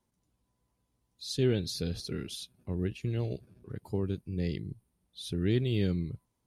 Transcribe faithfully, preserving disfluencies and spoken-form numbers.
Cirencester's original recorded name, Cyrenium